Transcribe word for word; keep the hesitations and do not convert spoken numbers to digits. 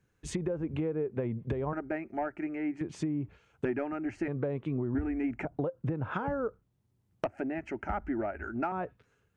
agency doesn't get it. They they aren't a bank marketing agency. They don't understand banking. We really need, then hire a financial copywriter, not